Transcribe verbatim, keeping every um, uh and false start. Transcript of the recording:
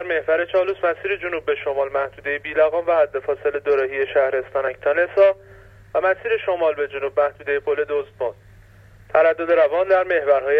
محور چالوس مسیر جنوب به شمال محدوده بیلقان و حد فاصله دوراهی شهرستان اکتانسا و مسیر شمال به جنوب محدوده پل دزدمرد. تردد روان در محورهای